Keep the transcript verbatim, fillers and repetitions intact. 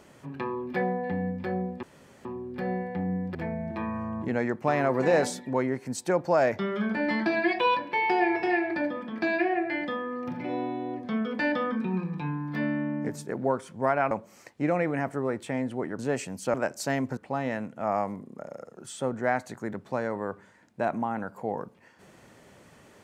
You know, you're playing over this, well, you can still play. It's, it works right out. You don't even have to really change what your position. So that same playing um, uh, so drastically to play over that minor chord.